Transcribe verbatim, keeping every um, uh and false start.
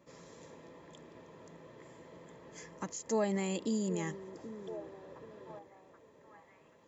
отстойное имя